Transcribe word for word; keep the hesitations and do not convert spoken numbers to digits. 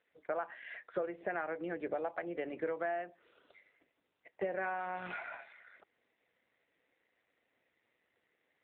k solistce Národního divadla paní Denigrové, která